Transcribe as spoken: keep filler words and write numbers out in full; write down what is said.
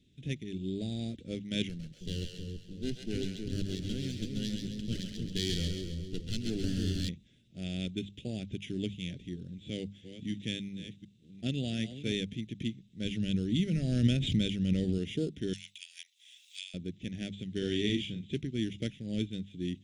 to take a lot of measurements. So, so this will generate millions and millions of points of data that underlie uh, this plot that you're looking at here. And so you can, unlike, say, a peak-to-peak measurement or even an R M S measurement over a short period of time uh, that can have some variations, typically your spectral noise density